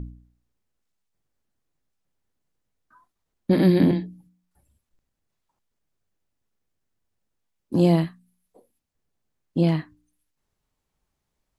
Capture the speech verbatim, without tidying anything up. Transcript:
Mm-mm, mm-mm. Iya, iya.